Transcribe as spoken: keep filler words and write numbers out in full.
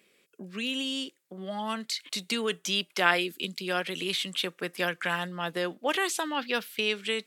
really want to do a deep dive into your relationship with your grandmother, what are some of your favorite